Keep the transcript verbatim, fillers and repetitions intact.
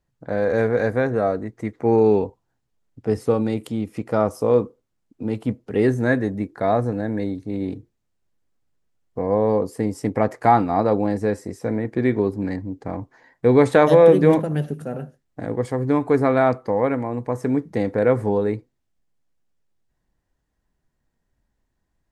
É, é, é verdade. Tipo, a pessoa meio que fica só, meio que presa, né? Dentro de casa, né? Meio que só sem, sem praticar nada, algum exercício, é meio perigoso mesmo, então. Eu É gostava de perigoso uma, pra mente do cara. eu gostava de uma coisa aleatória, mas eu não passei muito tempo, era vôlei.